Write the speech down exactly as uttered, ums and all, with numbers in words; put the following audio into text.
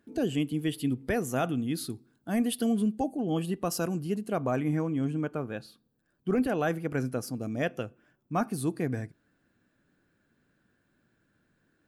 Muita gente investindo pesado nisso, ainda estamos um pouco longe de passar um dia de trabalho em reuniões no metaverso. Durante a live de apresentação da Meta, Mark Zuckerberg